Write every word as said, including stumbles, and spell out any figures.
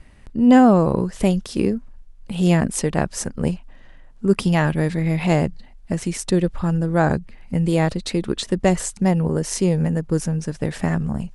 "No, thank you," he answered absently, looking out over her head as he stood upon the rug in the attitude which the best men will assume in the bosoms of their family.